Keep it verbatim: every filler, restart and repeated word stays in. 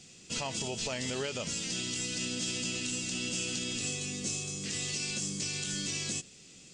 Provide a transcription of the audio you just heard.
comfortable playing the rhythm.